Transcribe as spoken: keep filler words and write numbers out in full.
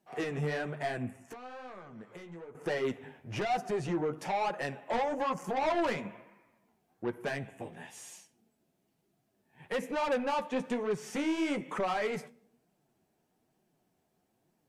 in him and firm in your faith, just as you were taught, and overflowing with thankfulness. It's not enough just to receive Christ.